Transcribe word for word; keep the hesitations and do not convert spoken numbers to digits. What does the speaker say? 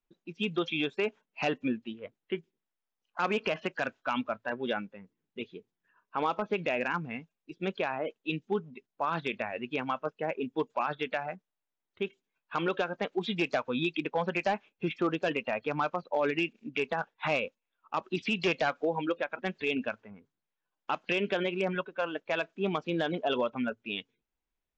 इसी दो चीजों से हेल्प मिलती है। ठीक, अब ये कैसे कर, काम करता है वो जानते हैं। देखिए हमारे पास एक डायग्राम है, इसमें क्या है, इनपुट पास डेटा है। देखिए हमारे पास क्या है, इनपुट पास डेटा है। ठीक, हम लोग क्या करते हैं, उसी डेटा को, ये कौन सा डेटा है, हिस्टोरिकल डेटा है, कि हमारे पास ऑलरेडी डेटा है। अब इसी डेटा को हम लोग क्या करते हैं, ट्रेन करते हैं। अब ट्रेन करने के लिए हम लोग क्या लगती है, मशीन लर्निंग एल्गोरिथम लगती है।